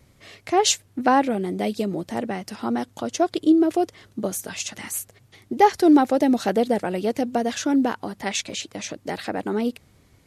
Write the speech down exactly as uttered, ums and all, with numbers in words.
کشف و رانندگی موتر به اتهام قاچاق این مواد بازداشت شده است. ده تن مواد مخدر در ولایت بدخشان به آتش کشیده شد. در خبرنامه